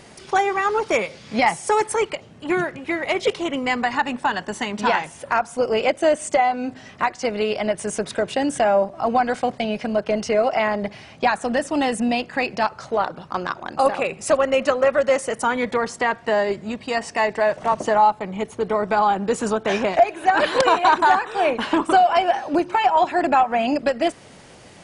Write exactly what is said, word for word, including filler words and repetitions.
play around with it. Yes. So it's like you're you're educating them but having fun at the same time. Yes, absolutely. It's a STEM activity and it's a subscription, so a wonderful thing you can look into. And yeah, so this one is make crate dot club on that one. Okay, so. so when they deliver this, it's on your doorstep, the U P S guy drops it off and hits the doorbell, and this is what they hit. Exactly, exactly. So I, we've probably all heard about Ring, but this